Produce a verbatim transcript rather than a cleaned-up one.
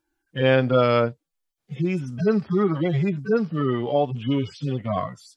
And uh, he's been through the he's been through all the Jewish synagogues.